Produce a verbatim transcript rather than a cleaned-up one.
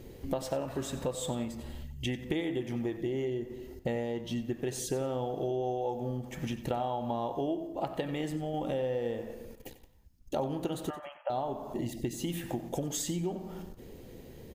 passaram por situações de perda de um bebê, é, de depressão ou algum tipo de trauma, ou até mesmo é, algum transtorno mental específico, consigam